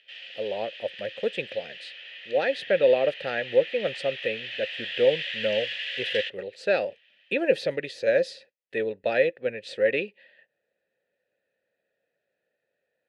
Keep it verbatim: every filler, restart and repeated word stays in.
a lot of my coaching clients. Why spend a lot of time working on something that you don't know if it will sell? Even if somebody says they will buy it when it's ready,